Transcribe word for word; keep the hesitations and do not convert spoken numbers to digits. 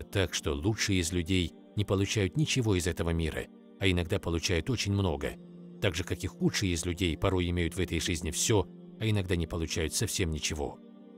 Так что лучшие из людей не получают ничего из этого мира, а иногда получают очень много. Так же, как и худшие из людей порой имеют в этой жизни все, а иногда не получают совсем ничего.